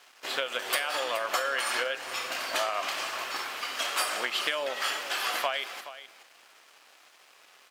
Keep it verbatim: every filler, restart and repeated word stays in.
So the cattle are very good. Um, we still fight.